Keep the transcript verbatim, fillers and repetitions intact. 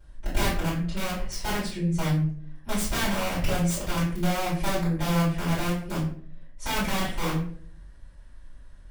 The Captain tore his hamstrings in, and spat a kiss about the air filled and down Philadelphia, so dreadful